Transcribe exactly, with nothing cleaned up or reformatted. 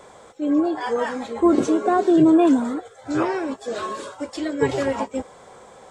కుర్చీ తా తిననేనా కుర్చీలో మాట పెట్టితే